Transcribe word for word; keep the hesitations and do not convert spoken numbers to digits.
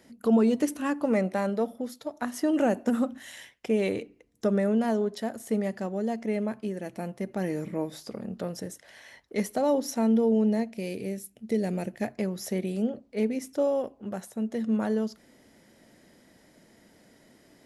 Como yo te estaba comentando justo hace un rato que tomé una ducha, se me acabó la crema hidratante para el rostro. Entonces, estaba usando una que es de la marca Eucerin. He visto bastantes malos